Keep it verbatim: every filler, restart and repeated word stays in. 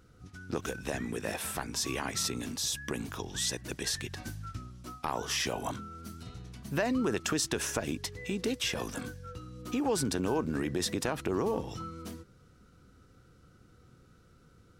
"Look at them with their fancy icing and sprinkles," said the biscuit. "I'll show them." Then, with a twist of fate, he did show them. He wasn't an ordinary biscuit after all.